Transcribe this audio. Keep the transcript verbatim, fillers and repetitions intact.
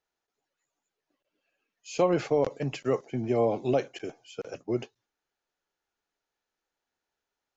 Sorry for interrupting your lecture, Sir Edward.